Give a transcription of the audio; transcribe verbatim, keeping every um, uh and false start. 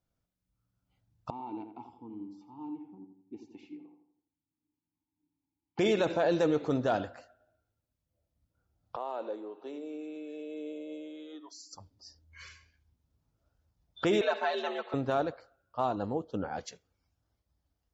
قال أخ صالح يستشيره. قيل فإن لم يكن ذلك؟ قال يطيل الصمت. قيل فإن لم يكن ذلك؟ قال موت عاجل.